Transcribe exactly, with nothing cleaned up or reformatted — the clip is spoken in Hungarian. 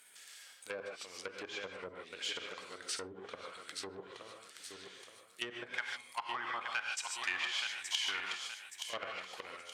Lejátszottam az egyesen, remélem egyesek emlékszel a epizódokra. Én nekem akkoriban tetszett, és arányokon